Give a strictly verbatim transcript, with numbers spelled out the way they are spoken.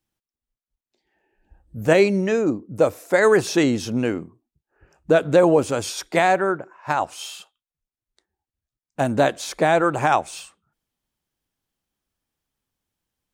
They knew, the Pharisees knew, that there was a scattered house. And that scattered house